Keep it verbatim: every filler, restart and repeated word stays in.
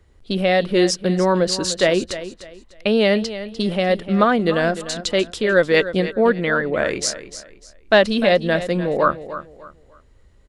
He had his enormous estate, and he had mind enough to take care of it in ordinary ways. But he had nothing more.